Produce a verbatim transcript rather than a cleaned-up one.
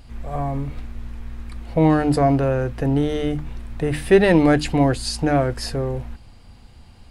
um, horns on the, the knee, they fit in much more snug. So